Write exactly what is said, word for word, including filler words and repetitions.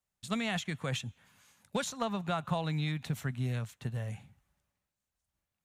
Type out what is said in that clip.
Let me ask you a question. What's the love of God calling you to forgive today?